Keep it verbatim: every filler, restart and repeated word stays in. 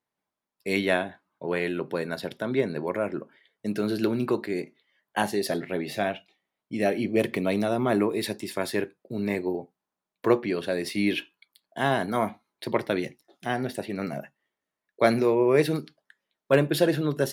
ella o él lo pueden hacer también, de borrarlo. Entonces lo único que haces al revisar y, da, y ver que no hay nada malo es satisfacer un ego propio, o sea, decir, ah, no, se porta bien, ah, no está haciendo nada. Cuando es un... Para empezar, eso no te,